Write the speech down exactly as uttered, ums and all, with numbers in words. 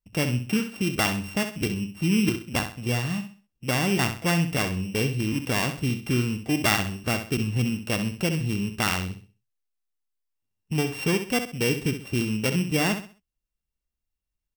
Trong trước khi bạn xác định chiến lược đặt giá, đó là quan trọng để hiểu rõ thị trường của bạn và tình hình cạnh tranh hiện tại. Một số cách để thực hiện đánh giá.